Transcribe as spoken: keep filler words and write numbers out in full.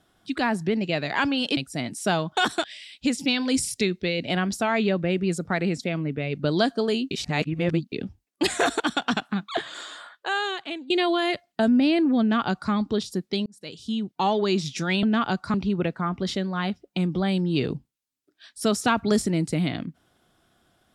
You guys been together. I mean, it makes sense. So his family's stupid. And I'm sorry your baby is a part of his family, babe. But luckily, it's how you marry you. uh, and you know what? A man will not accomplish the things that he always dreamed not accom- he would accomplish in life and blame you. So stop listening to him.